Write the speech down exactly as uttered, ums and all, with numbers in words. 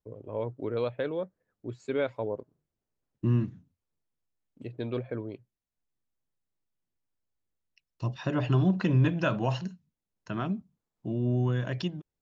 اللي هو ورياضة حلوة، والسباحة برضه. امم. الاتنين دول حلوين. طب حلو، احنا ممكن نبدأ بواحدة. تمام. واكيد